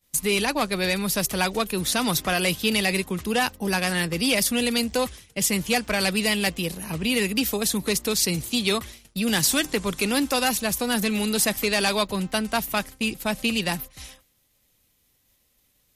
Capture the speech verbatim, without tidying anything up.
Desde el agua que bebemos hasta el agua que usamos para la higiene, la agricultura o la ganadería. Es un elemento esencial para la vida en la tierra. Abrir el grifo es un gesto sencillo y una suerte, porque no en todas las zonas del mundo se accede al agua con tanta facilidad.